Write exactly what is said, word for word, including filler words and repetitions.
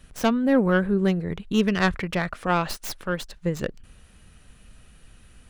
Some there were who lingered, even after Jack Frost's first visit.